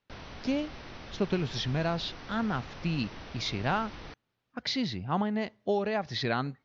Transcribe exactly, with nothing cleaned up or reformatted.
και στο τέλος της ημέρας αν αυτή η σειρά αξίζει, άμα είναι ωραία αυτή η σειρά, αν